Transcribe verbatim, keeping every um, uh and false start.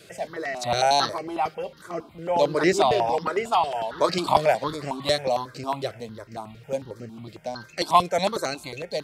แชมป์ไปแล้วพอมีแล้วปุ๊บเขาโดนมาที่สองลงมาที่สองก็คิงคองแหละเพราะคิงคองแย่งร้องคิงคองอยากเด่นอยากดังเพื่อนผมเป็นมือกีตาร์ไอ้คองตอนนั้นประสานเสียงไม่เป็น